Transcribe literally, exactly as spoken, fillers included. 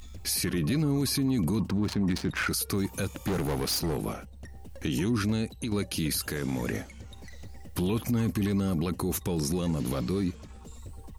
Середина осени, год восемьдесят шестой от первого слова. Южно-Илокийское море. Плотная пелена облаков ползла над водой,